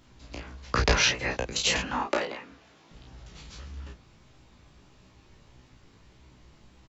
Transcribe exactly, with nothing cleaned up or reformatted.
кто живет в чернобыле?